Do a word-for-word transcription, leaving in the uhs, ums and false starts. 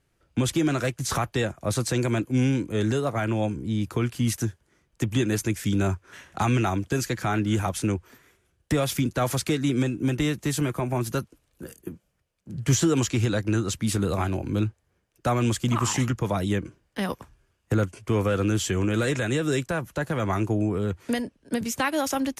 Måske er man rigtig træt der, og så tænker man, um, læderregnorm i kulkiste, det bliver næsten ikke finere. Amen, am, den skal Karen lige hapse nu. Det er også fint, der er jo forskellige, men, men det, det som jeg kom frem til, der, du sidder måske heller ikke ned og spiser læderregnorm, vel? Der er man måske lige på cykel på vej hjem. Jo. Eller du har været dernede i søvn, eller et eller andet. Jeg ved ikke, der, der kan være mange gode... Øh... Men, men vi snakkede også om det